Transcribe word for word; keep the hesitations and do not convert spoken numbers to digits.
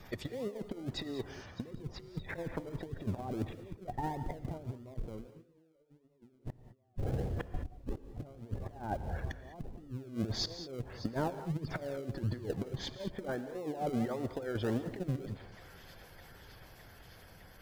If you're looking to make a serious transformation with your body, if you're looking to add ten pounds of muscle, in the summer, now is the time to do it. But especially, I know a lot of young players are looking to